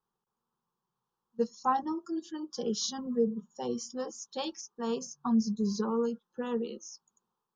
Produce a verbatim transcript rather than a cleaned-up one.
The final confrontation with the Faceless takes place on the desolate prairies.